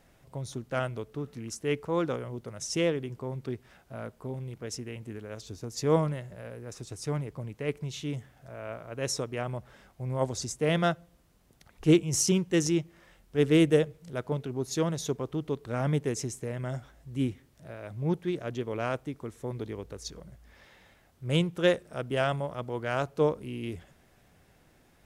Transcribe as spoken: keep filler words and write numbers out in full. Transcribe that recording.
consultando tutti gli stakeholder, abbiamo avuto una serie di incontri eh, con i presidenti delle associazioni, eh, delle associazioni e con i tecnici. Eh, adesso abbiamo un nuovo sistema che in sintesi prevede la contribuzione soprattutto tramite il sistema di eh, mutui agevolati col fondo di rotazione, mentre abbiamo abrogato i